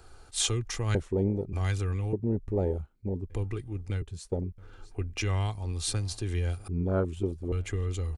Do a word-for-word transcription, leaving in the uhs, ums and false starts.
so trifling that neither an ordinary player nor the public would notice them, would jar on the sensitive ear and nerves of the virtuoso.